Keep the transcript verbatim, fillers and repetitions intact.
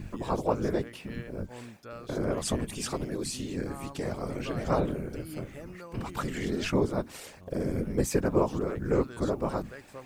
il aura le droit de l'évêque, euh, sans doute qu'il sera nommé aussi euh, vicaire euh, général, euh, enfin, je ne peux pas préjuger des choses, hein, euh, mais c'est d'abord le, le collaborateur,